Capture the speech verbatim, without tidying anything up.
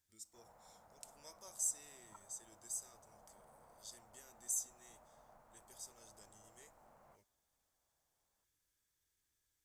de sport. Donc pour ma part, c'est c'est le dessin. Donc euh, j'aime bien dessiner les personnages d'animé.